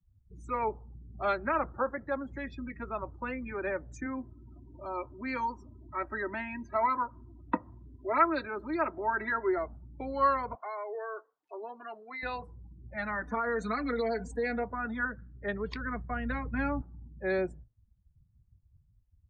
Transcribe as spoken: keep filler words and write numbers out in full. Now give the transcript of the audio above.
So, uh, not a perfect demonstration because on a plane you would have two uh, wheels uh, for your mains. However, what I'm going to do is we got a board here. We got four of our aluminum wheels and our tires, and I'm going to go ahead and stand up on here. And what you're going to find out now is